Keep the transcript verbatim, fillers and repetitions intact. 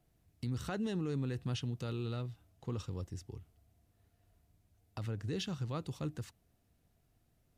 אם אחד מהם לא ימלא את מה שמוטל עליו, כל החברה תסבול. אבל כדי שהחברה תוכל לתפקד,